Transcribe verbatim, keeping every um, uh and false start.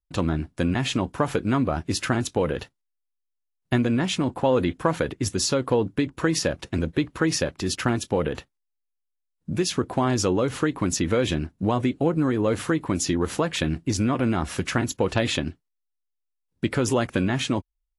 gentlemen, the national profit number is transported. And the national quality profit is the so-called big precept, and the big precept is transported. This requires a low-frequency version, while the ordinary low-frequency reflection is not enough for transportation. Because like the national